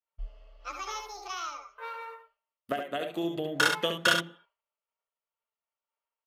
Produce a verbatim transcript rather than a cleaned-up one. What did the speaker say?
Vai, vai com o bumbum tam tam.